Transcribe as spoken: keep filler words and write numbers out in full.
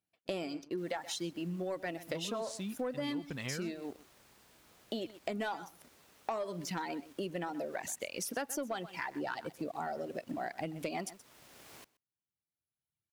and it would actually be more beneficial for them to eat enough all of the time, even on their rest days. So that's the one caveat if you are a little bit more advanced.